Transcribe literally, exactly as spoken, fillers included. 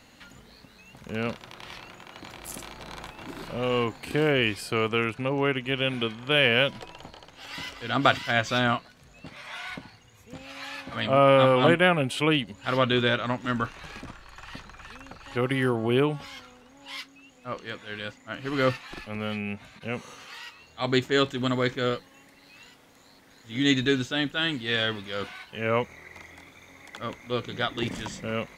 Yep. Okay, so there's no way to get into that. Dude, I'm about to pass out. I mean, uh, I'm, I'm, lay down and sleep. How do I do that? I don't remember. Go to your wheel. Oh, yep, there it is. All right, here we go. And then, yep. I'll be filthy when I wake up. Do you need to do the same thing? Yeah, there we go. Yep. Oh, look, I got leeches. Yep.